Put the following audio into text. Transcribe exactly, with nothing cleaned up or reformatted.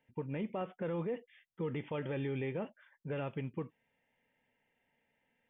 Input नहीं पास करोगे तो डिफ़ॉल्ट वैल्यू लेगा। अगर आप इनपुट